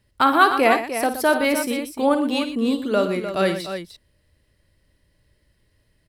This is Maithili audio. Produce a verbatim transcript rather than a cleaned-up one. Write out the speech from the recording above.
अहाँकेँ सबसँ बेसी कोन गीत नीक लगैत अछि?